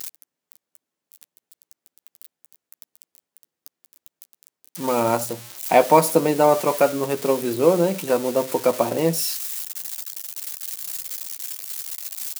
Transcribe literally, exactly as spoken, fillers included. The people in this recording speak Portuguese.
Massa. Aí eu posso também dar uma trocada no retrovisor, né? Que já muda um pouco a aparência.